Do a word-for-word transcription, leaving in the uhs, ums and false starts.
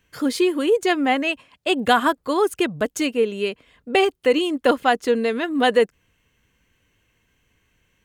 خوشی ہوئی جب میں نے ایک گاہک کو اس کے بچے کے لیے بہترین تحفہ چننے میں مدد کی۔